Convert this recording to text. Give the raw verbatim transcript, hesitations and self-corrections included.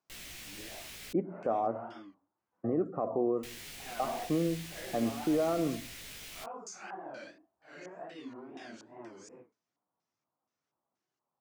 It stars Anil Kapoor, Lakshmi and Shirani.